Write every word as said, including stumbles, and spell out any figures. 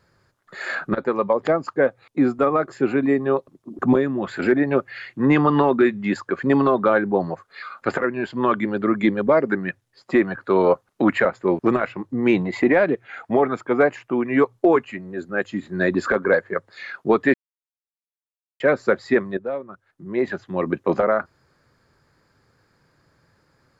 Нателла Балканская издала, к сожалению, к моему сожалению, немного дисков, немного альбомов. По сравнению с многими другими бардами, с теми, кто участвовал в нашем мини-сериале, можно сказать, что у нее очень незначительная дискография. Вот сейчас, совсем недавно, месяц, может быть, полтора,